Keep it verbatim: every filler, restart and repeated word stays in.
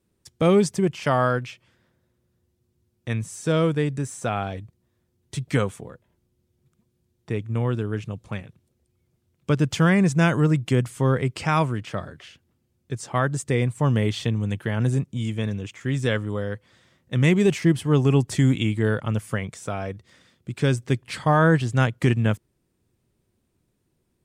exposed to a charge, and so they decide to go for it. They ignore the original plan. But the terrain is not really good for a cavalry charge. It's hard to stay in formation when the ground isn't even and there's trees everywhere, and maybe the troops were a little too eager on the Frank side because the charge is not good enough.